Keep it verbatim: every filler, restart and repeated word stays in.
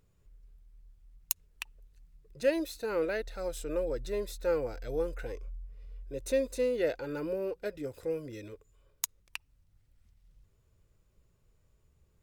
Jamestown Lighthouse no wɔ Jamestown a ɛwɔ Nkran. Ne tenten yɛ anammɔn aduɔkron mmienu.